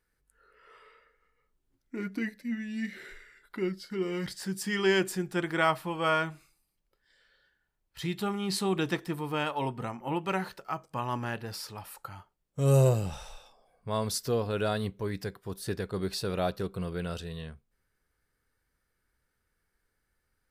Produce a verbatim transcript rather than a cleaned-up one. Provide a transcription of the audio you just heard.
Detektivní kancelář Cecílie Cintergráfové. Přítomní jsou detektivové Olbram Olbracht a Palamede Slavka. Oh, mám z toho hledání pojítek pocit, jako bych se vrátil k novinařině.